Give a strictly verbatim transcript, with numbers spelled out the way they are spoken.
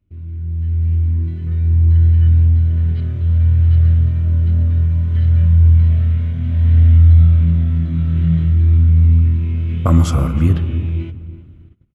¿Vamos a dormir?